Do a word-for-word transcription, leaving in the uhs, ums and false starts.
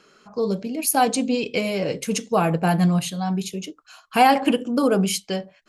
olabilir. Sadece bir e, çocuk vardı, benden hoşlanan bir çocuk. Hayal kırıklığına uğramıştı.